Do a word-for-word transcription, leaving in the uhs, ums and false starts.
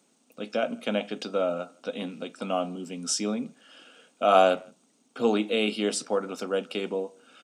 like that, and connect it to the, the in like the non-moving ceiling. Uh, pulley A here supported with a red cable.